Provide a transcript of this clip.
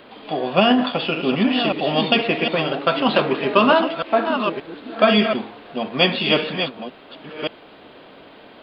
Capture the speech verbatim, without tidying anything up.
Pour vaincre ce tonus et pour montrer que c'était pas une rétraction, ça vous fait pas mal? Pas du tout. Pas du tout. Donc même si j'appuie,